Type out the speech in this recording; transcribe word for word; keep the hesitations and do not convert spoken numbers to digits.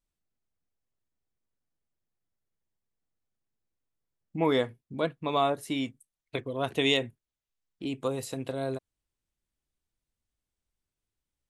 Muy bien. Bueno, vamos a ver si recordaste bien y podés entrar a la...